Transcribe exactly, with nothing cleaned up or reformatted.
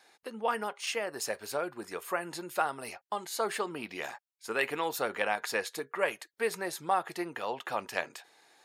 then why not share this episode with your friends and family on social media so they can also get access to great business marketing gold content?